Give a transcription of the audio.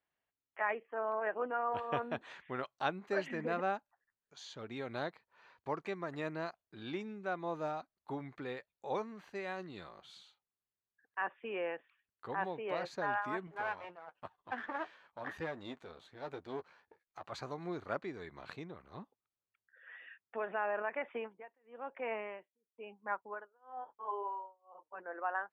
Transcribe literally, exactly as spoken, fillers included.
Kaixo, egunon. Bueno, antes de nada, sorionak, porque mañana Linda Moda cumple once años. Así es. ¿Cómo así pasa es, el nada tiempo? Más, nada menos. once añitos, fíjate tú, ha pasado muy rápido, imagino, ¿no? Pues la verdad que sí, ya te digo que sí, sí, me acuerdo, bueno, el balance